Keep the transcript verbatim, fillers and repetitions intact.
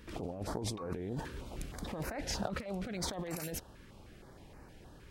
The waffle's ready. Perfect. Okay, we're putting strawberries on this.